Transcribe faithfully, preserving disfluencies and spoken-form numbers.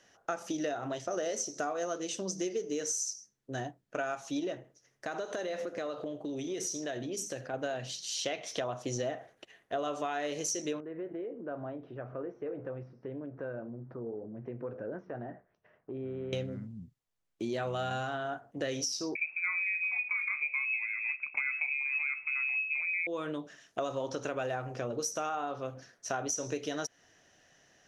a filha, a mãe falece e tal, e ela deixa uns D V Ds, né, para a filha. Cada tarefa que ela concluir, assim, da lista, cada cheque que ela fizer, ela vai receber um D V D da mãe que já faleceu, então isso tem muita, muito, muita importância, né? E, e ela, daí isso... ela volta a trabalhar com o que ela gostava, sabe? São pequenas